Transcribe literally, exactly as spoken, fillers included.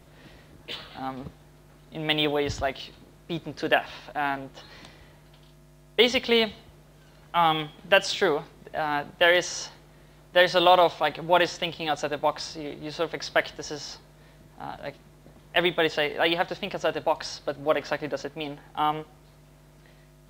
um, in many ways like beaten to death. And basically, um, that's true. Uh, there is there's a lot of like what is thinking outside the box. You, you sort of expect this is uh, like everybody say like, you have to think outside the box, but what exactly does it mean? Um,